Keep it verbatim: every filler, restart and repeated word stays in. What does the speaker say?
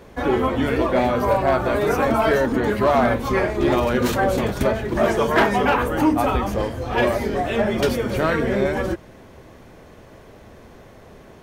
Beautiful guys that have that same character and drive, you know, able to do something special. I think so. Just the journey, man.